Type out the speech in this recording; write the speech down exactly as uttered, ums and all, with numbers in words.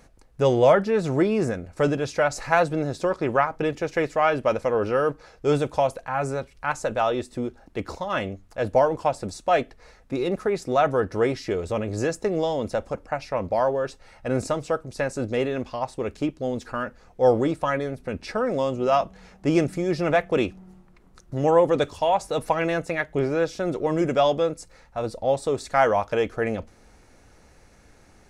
The largest reason for the distress has been the historically rapid interest rates rise by the Federal Reserve. Those have caused asset, asset values to decline as borrowing costs have spiked. The increased leverage ratios on existing loans have put pressure on borrowers and in some circumstances made it impossible to keep loans current or refinance maturing loans without the infusion of equity. Moreover, the cost of financing acquisitions or new developments has also skyrocketed, creating a